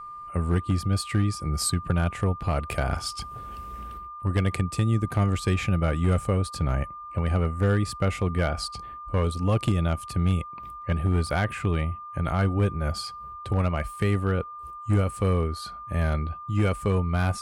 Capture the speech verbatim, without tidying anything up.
of Ricky's Mysteries and the Supernatural podcast. We're going to continue the conversation about U F Os tonight, and we have a very special guest who I was lucky enough to meet and who is actually an eyewitness to one of my favorite U F Os and U F O mass